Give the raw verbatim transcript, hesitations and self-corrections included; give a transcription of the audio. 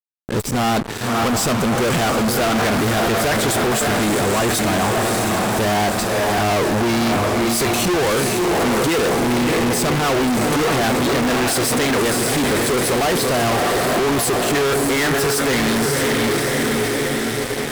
It's not when something good happens that I'm going to be happy. It's actually supposed to be a lifestyle that uh, we secure, we get it, we, and somehow we get happy, and then we sustain it. We have to keep it. So it's a lifestyle where we secure and sustain